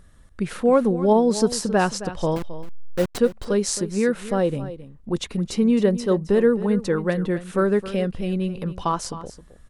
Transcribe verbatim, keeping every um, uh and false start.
Before the walls of Sebastopol, there took place severe fighting, which continued until bitter winter rendered further campaigning impossible.